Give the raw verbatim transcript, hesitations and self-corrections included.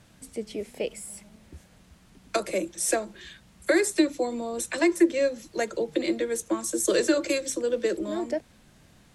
did you face? Okay, so first and foremost, I like to give like open-ended responses. So is it okay if it's a little bit long? No,